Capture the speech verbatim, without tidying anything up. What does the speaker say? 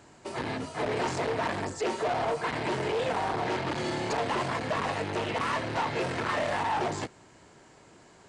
Podría ser básico, magnífico, toda la tarde tirando mis manos.